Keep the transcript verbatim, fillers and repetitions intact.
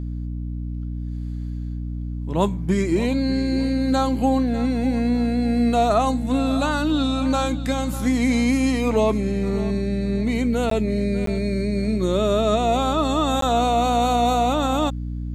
رب إنهن أضللن كثيرا من الناس